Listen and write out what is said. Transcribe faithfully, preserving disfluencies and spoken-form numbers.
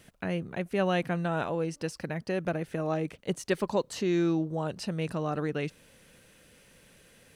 I, I feel like I'm not always disconnected, but I feel like it's difficult to want to make a lot of relationships